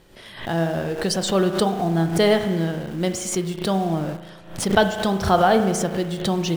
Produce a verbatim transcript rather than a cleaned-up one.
Euh, que ça soit le temps en interne, même si c'est du temps, euh, c'est pas du temps de travail, mais ça peut être du temps de